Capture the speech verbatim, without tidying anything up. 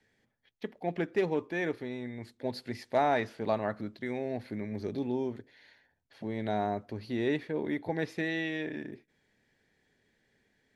Tipo, completei o roteiro, fui nos pontos principais, fui lá no Arco do Triunfo, fui no Museu do Louvre, fui na Torre Eiffel e comecei.